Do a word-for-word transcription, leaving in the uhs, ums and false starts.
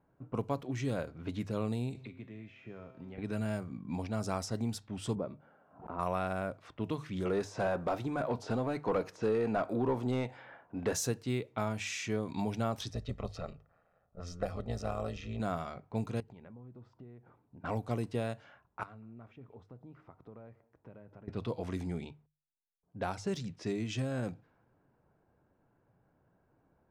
Propad už je viditelný, i když někde ne možná zásadním způsobem. Ale v tuto chvíli se bavíme o cenové korekci na úrovni deset až možná třicet procent. Zde hodně záleží na konkrétní nemovitosti, na lokalitě a na všech ostatních faktorech, které tady toto ovlivňují. Dá se říci, že